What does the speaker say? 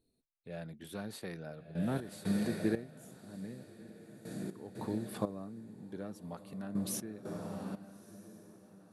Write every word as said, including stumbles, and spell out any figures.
Yani güzel şeyler bunlar. Şimdi direkt hani okul falan biraz makinemsi